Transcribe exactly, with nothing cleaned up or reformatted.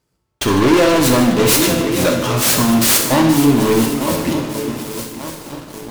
To realize one destiny is a person's only way of being.